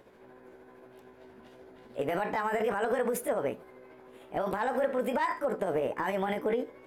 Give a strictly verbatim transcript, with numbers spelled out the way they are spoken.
এই ব্যাপারটা আমাদেরকে ভালো করে বুঝতে হবে এবং ভালো করে প্রতিবাদ করতে হবে। আমি মনে করি